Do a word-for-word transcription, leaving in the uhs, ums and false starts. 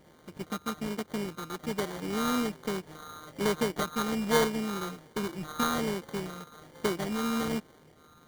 de que está pasando con los derechos de los niños, que las educaciones vuelven y, y salen, que se ganan más